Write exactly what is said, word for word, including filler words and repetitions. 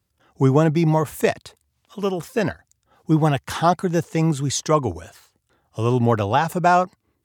We want to be more fit, a little thinner. We want to conquer the things we struggle with, a little more to laugh about,